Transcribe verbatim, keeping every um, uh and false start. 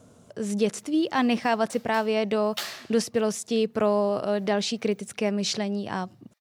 z dětství a nechávat si právě do dospělosti pro další kritické myšlení a